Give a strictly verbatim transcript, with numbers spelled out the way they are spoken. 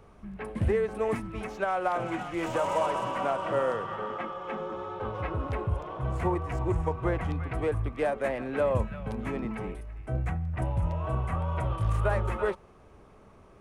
There is no speech nor language where your voice is not heard. So it is good for brethren to dwell together in love and unity. It's like the